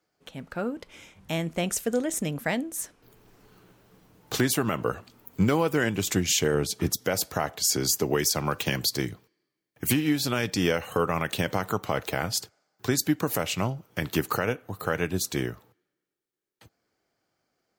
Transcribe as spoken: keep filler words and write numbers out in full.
Camp Code. And thanks for the listening, friends. Please remember, no other industry shares its best practices the way summer camps do. If you use an idea heard on a Camp Hacker podcast, please be professional and give credit where credit is due.